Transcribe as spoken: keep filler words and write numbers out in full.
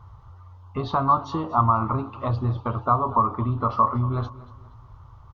Esa noche, Amalric es despertado por gritos horribles.